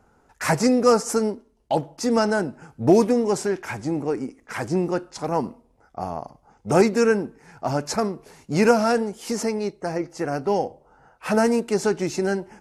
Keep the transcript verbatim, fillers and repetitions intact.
가진 것은 없지만은 모든 것을 가진 것, 가진 것처럼, 어, 너희들은 어, 참 이러한 희생이 있다 할지라도 하나님께서 주시는